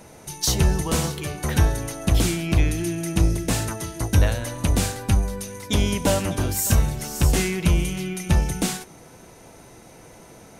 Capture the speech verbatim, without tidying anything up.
추억의 그 길을 난 이 밤도 쓸쓸히